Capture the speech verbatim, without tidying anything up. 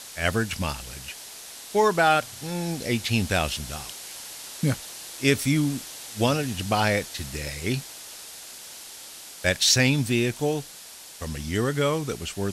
average mileage, for about mm, eighteen thousand dollars. Yeah. If you wanted to buy it today, that same vehicle from a year ago that was worth